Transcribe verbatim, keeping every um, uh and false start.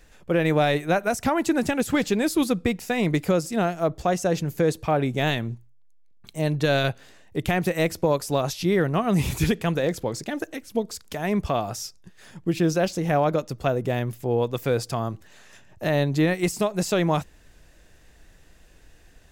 But anyway, that, that's coming to Nintendo Switch. And this was a big thing because, you know, a PlayStation first-party game. And uh, it came to Xbox last year. And not only did it come to Xbox, it came to Xbox Game Pass, which is actually how I got to play the game for the first time. And, you know, it's not necessarily my...